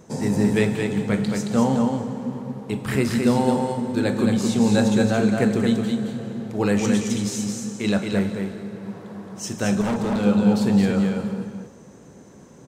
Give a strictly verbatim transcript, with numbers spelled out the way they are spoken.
des évêques du Pakistan et président de la Commission nationale catholique pour la justice et la paix. C'est un grand honneur, Monseigneur.